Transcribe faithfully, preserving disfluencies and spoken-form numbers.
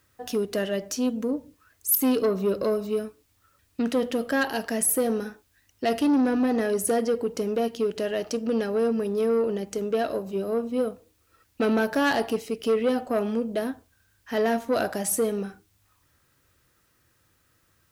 kiutaratibu, si ovyo ovyo. Mtoto Kaa akasema, lakini mama, nawezaje kutembea kiutaratibu na wewe mwenyewe unatembea ovyo ovyo? Mama Kaa akifikiria kwa muda, halafu akasema,